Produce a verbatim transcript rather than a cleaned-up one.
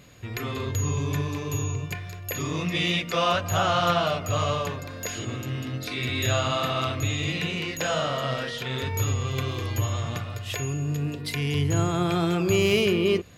প্রভু তুমি কথা কও, শুনছি আমি দাস তোমার, শুনছি আমি